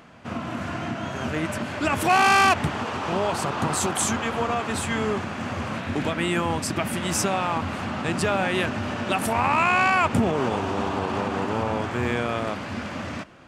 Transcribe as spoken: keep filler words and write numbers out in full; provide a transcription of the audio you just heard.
La frappe! Oh, ça passe au-dessus, mais voilà, messieurs. Aubameyang, c'est pas fini ça. Ndiaye, la frappe! Oh là là là là là là, mais... Euh...